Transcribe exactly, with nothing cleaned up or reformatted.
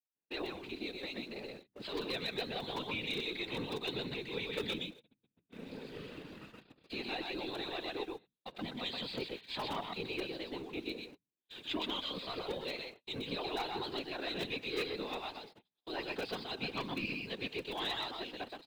उनके लिए पेंडिंग है। सऊदी में पैदा मोदी ने लेकिन उनको गंदम की कोई कमी ये हाजी उम्र वाले लोग अपने पैसों से सवाब के लिए से उनके लिए चौदह सौ साल हो गए इनकी औलाद मजे कर रहे नबी की एक दुआ खुदा की कसम अभी हम भी नबी की दुआएं हासिल कर